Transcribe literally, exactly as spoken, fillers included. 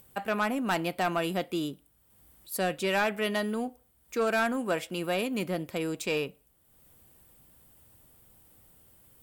આ પ્રમાણે માન્યતા મળી હતી. સર જેરાલ્ડ બ્રેનનનું ચોરાણું વર્ષની વયે નિધન થયું છે.